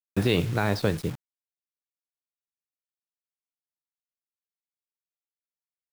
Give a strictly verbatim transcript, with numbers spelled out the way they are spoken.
近，那还算近。